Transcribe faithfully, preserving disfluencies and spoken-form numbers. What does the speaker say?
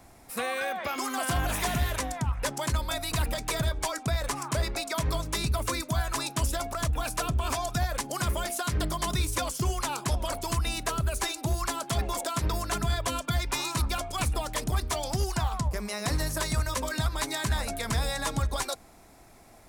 Tú no sabes querer, después no me digas que quieres volver. Baby, yo contigo fui bueno y tú siempre puesta pa' joder. Una falsante como dice Ozuna, oportunidades ninguna. Estoy buscando una nueva, baby, y te apuesto a que encuentro una. Que me haga el desayuno por la mañana y que me haga el amor cuando